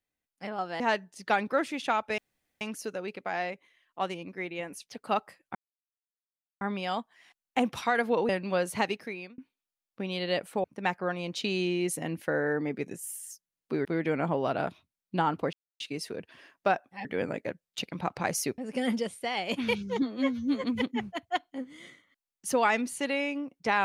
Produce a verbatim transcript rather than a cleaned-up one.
I love it. We had gone grocery shopping so that we could buy all the ingredients to cook our, our meal. And part of what we did was heavy cream. We needed it for the macaroni and cheese and for maybe this, we were, we were doing a whole lot of non-Portuguese food, but we're doing like a chicken pot pie soup. I was going to just say. So I'm sitting down